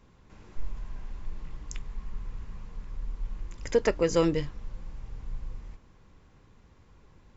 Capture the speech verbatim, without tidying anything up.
кто такой зомби